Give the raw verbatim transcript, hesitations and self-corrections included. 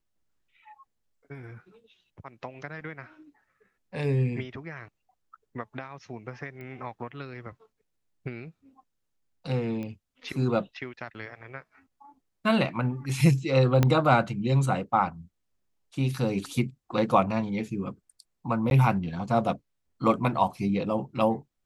เออผ่อนตรงก็ได้ด้วยนะเออมีทุกอย่างแบบดาวศูนย์เปอร์เซ็นต์ออกรถเลยแบบหืมเออชิวคือแบบชิวจัดเลยอันนั้นอะนั่นแหละมันเออมันก็มาถึงเรื่องสายป่านที่เคยคิดไว้ก่อนหน้านี้ก็คือแบบมันไม่ทันอยู่แล้วถ้าแบบรถมันออกเยอะๆแล้วแล้ว